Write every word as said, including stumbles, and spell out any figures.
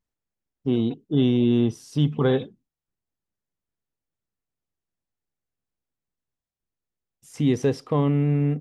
Y, y sí, por, e- sí, esa es con